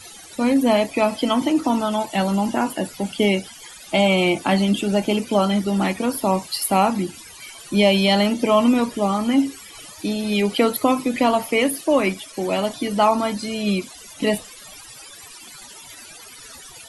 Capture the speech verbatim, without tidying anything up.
Pois é, pior que não tem como eu não- ela não ter acesso, porque é, a gente usa aquele planner do Microsoft, sabe? E aí ela entrou no meu planner e o que eu desconfio que ela fez foi, tipo, ela quis dar uma de